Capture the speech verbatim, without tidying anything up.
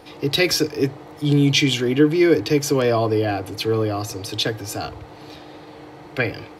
It takes, it, you choose reader view, it takes away all the ads. It's really awesome. So check this out. Bam.